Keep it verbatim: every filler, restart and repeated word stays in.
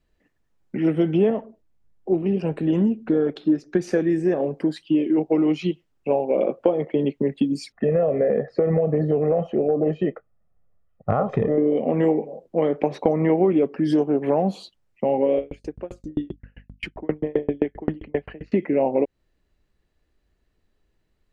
Je veux bien ouvrir une clinique euh, qui est spécialisée en tout ce qui est urologie. Genre, euh, pas une clinique multidisciplinaire, mais seulement des urgences urologiques. Ah, Parce ok. que en neuro, ouais, parce qu'en neuro, il y a plusieurs urgences. Genre, euh, je sais pas si tu connais les coliques néphrétiques, genre